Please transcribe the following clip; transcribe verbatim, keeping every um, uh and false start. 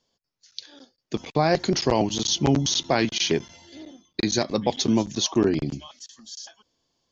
The player controls a small spaceship is at the bottom of the screen.